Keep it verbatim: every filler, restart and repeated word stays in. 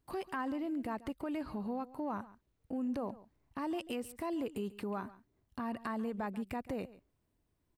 ᱠᱷᱚᱡ ᱟᱞᱮᱨᱮᱱ ᱜᱟᱛᱮ ᱠᱚᱞᱮ ᱦᱚᱦᱚ ᱟᱠᱚᱣᱟ ᱩᱱᱫᱚ ᱟᱞᱮ ᱮᱥᱠᱟᱨ ᱞᱮ ᱟᱹᱭᱠᱟᱹᱣᱟ ᱟᱨ ᱟᱞᱮ ᱵᱟᱹᱜᱤ ᱠᱟᱛᱮ